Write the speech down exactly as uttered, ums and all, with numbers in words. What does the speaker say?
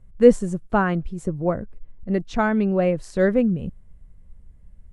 This is a fine piece of work, and a charming way of serving me.